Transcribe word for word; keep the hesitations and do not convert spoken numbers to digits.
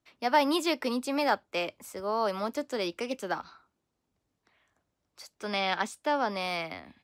やばい、にじゅうくにちめだって。すごい、もうちょっとでいっかげつだ。ちょっとね、明日はね、